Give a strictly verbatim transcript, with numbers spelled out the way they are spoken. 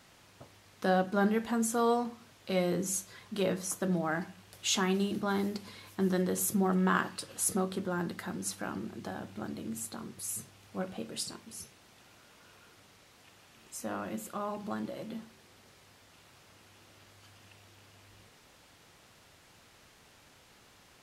The blender pencil is gives the more shiny blend, and then this more matte smoky blend comes from the blending stumps or paper stumps. So it's all blended.